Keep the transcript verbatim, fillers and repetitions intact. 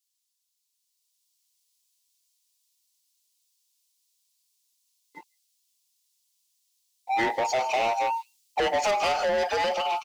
Com certeza. Com certeza, eu